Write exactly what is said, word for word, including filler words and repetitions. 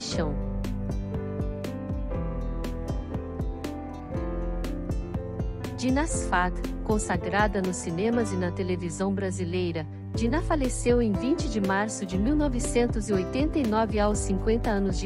chão. Dina Sfat, consagrada nos cinemas e na televisão brasileira, Dina faleceu em vinte de março de mil novecentos e oitenta e nove aos cinquenta anos de